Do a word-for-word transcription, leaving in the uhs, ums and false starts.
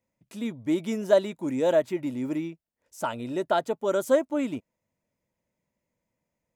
इतली बेगीन जाली कुरियराची डिलिव्हरी. सांगिल्लें ताचे परसय पयलीं.